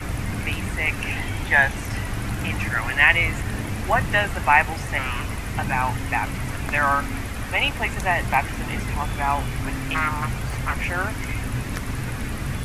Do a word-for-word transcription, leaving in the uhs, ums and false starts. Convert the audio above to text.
basic just intro, and that is, what does the Bible say about baptism? There are many places that baptism is talked about within Scripture.